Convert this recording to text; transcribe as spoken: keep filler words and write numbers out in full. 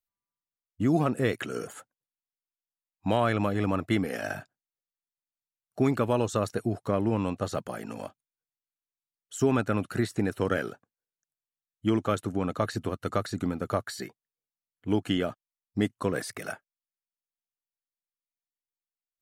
Johan Eklöf. Maailma ilman pimeää. Kuinka valosaaste uhkaa luonnon tasapainoa. Suomentanut Kristine Thorell. Julkaistu vuonna kaksituhattakaksikymmentäkaksi. Lukija Mikko Leskelä.